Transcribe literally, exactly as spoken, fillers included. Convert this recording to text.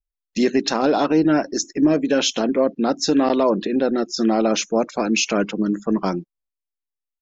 Die Rittal Arena ist immer wieder Standort nationaler und internationaler Sportveranstaltungen von Rang.